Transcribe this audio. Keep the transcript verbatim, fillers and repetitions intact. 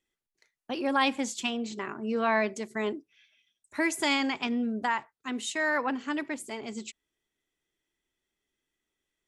But your life has changed now. You are a different person, and that I'm sure one hundred percent is a